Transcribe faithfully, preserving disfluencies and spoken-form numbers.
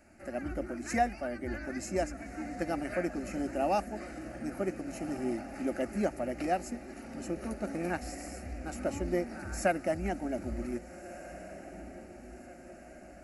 Destacamento policial para que los policías tengan mejores condiciones de trabajo, mejores condiciones de, de locativas para quedarse, pero sobre todo esto genera una, una situación de cercanía con la comunidad.